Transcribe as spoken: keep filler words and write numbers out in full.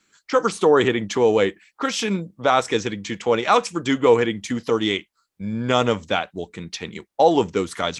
Trevor Story hitting two oh eight, Christian Vasquez hitting two twenty, Alex Verdugo hitting two thirty-eight. None of that will continue. All of those guys